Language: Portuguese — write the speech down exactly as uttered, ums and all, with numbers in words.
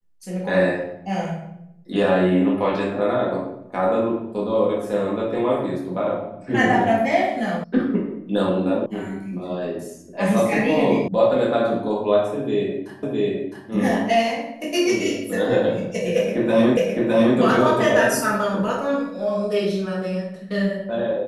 Você me contou. É, Ah, e aí não pode entrar na água. Cada, lu- toda hora que você anda tem um aviso, tubarão. mas dá pra ver? Não. Não, não dá não. Ah, entendi. Mas é só você Arriscaria, pôr, amigo? bota metade do corpo lá que você vê. Você vê. Hum, É. hum. Você vai Que ver. tá muito, que tá muito Bota uma bêbado, pedaço parece. com a mão, bota um, um dedinho lá dentro.